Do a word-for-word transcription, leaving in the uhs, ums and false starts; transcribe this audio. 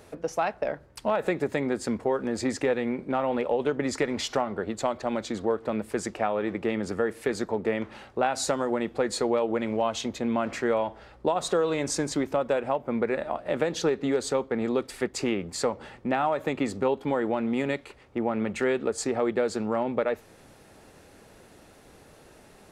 the slack there? Well, I think the thing that's important is he's getting not only older, but he's getting stronger. He talked how much he's worked on the physicality. The game is a very physical game. Last summer when he played so well, winning Washington, Montreal, lost early, and since we thought that'd help him, but eventually at the U S Open, he looked fatigued. So now I think he's built more. He won Munich, he won Madrid. Let's see how he does in Rome. But I